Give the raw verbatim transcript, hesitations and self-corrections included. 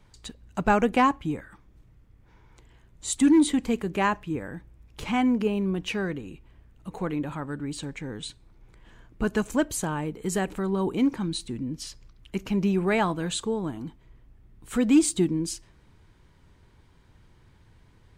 about a gap year. Students who take a gap year can gain maturity, according to Harvard researchers. But the flip side is that for low-income students, it can derail their schooling. For these students,